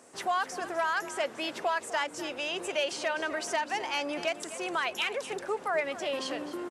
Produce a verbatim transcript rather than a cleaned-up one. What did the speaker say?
Beach Walks with Rox at beach walks dot t v. Today's show number seven, and you get to see my Anderson Cooper imitation.